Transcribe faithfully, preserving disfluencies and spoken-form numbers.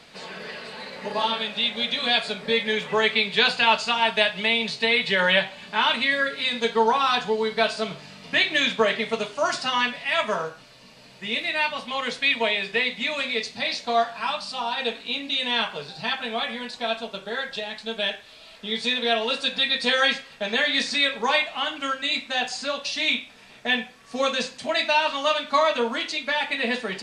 Well, Bob, indeed, we do have some big news breaking just outside that main stage area. Out here in the garage where we've got some big news breaking. For the first time ever, the Indianapolis Motor Speedway is debuting its pace car outside of Indianapolis. It's happening right here in Scottsdale at the Barrett-Jackson event. You can see they've got a list of dignitaries, and there you see it right underneath that silk sheet. And for this twenty thousand eleven car, they're reaching back into history.